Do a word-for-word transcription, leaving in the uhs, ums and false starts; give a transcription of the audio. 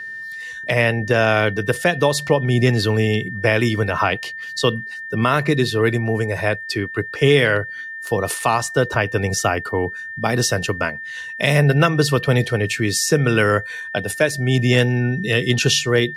And uh, the, the Fed dot plot median is only barely even a hike. So the market is already moving ahead to prepare for a faster tightening cycle by the central bank. And the numbers for twenty twenty-three is similar. Uh, the Fed's median uh, interest rate